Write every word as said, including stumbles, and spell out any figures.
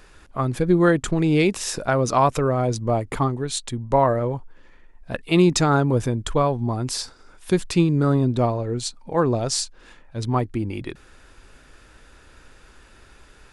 On February twenty-eighth, I was authorized by Congress to borrow, at any time within twelve months, fifteen million dollars or less, as might be needed.